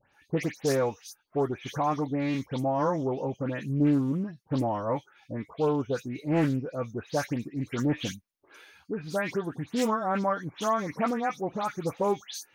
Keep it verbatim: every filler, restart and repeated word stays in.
Ticket sales for the Chicago game tomorrow will open at noon tomorrow and close at the end of the second intermission. This is Vancouver Consumer. I'm Martin Strong, and coming up, we'll talk to the folks